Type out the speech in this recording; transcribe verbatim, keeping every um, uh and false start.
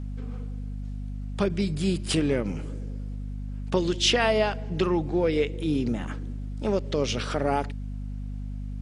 победителем, получая другое имя. И вот тоже характер.